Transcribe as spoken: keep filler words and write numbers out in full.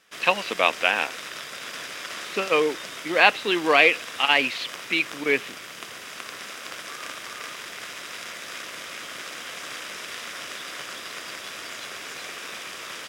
Tell us about that. So, you're absolutely right. I speak with